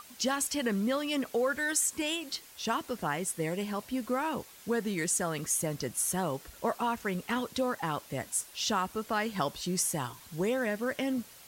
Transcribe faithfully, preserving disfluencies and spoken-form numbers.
Just hit a million orders stage? Shopify's there to help you grow. Whether you're selling scented soap or offering outdoor outfits, Shopify helps you sell. Wherever and